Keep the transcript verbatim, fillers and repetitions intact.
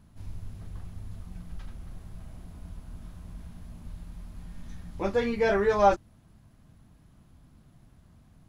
One thing you got to realize